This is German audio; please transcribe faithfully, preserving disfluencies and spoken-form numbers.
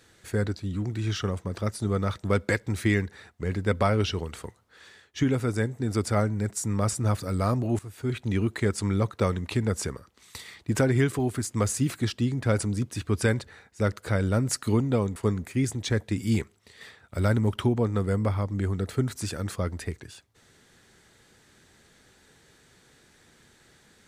Gefährdete Jugendliche schon auf Matratzen übernachten, weil Betten fehlen, meldet der Bayerische Rundfunk. Schüler versenden in sozialen Netzen massenhaft Alarmrufe, fürchten die Rückkehr zum Lockdown im Kinderzimmer. Die Zahl der Hilferufe ist massiv gestiegen, teils um siebzig Prozent, sagt Kai Lanz, Gründer und von krisenchat punkt de. Allein im Oktober und November haben wir hundertfünfzig Anfragen täglich.